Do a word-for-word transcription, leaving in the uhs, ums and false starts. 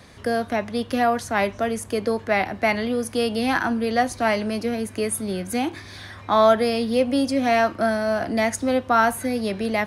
Fabric है और side पर इसके दो पैनल यूज़ किए गए हैं। अम्ब्रेला स्टाइल में जो है इसके स्लीव्स हैं। और ये भी जो है नेक्स्ट मेरे पास है, ये भी लेफ्ट